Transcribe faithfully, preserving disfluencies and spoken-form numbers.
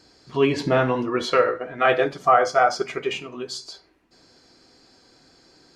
policeman on the reserve and identifies as a traditionalist.